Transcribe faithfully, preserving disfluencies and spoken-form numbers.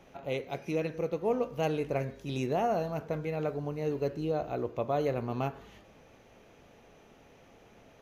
eh, activar el protocolo, darle tranquilidad además también a la comunidad educativa, a los papás y a las mamás